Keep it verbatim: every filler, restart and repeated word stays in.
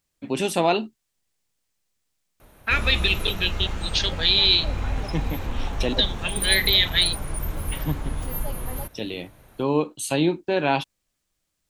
पूछो सवाल। हाँ भाई, बिल्कुल बिल्कुल पूछो भाई। चलिए। एकदम हम रेडी है भाई। चलिए। तो संयुक्त राष्ट्र